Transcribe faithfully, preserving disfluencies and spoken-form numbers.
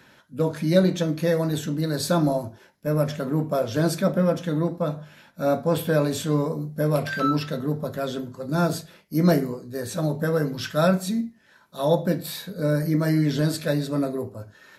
Dok Jeličanke, one su bile samo pevačka grupa, ženska pevačka grupa, postojali su pevačka muška grupa, kažem, kod nas, imaju gdje samo pevaju muškarci, a opet imaju i ženska izvorna grupa.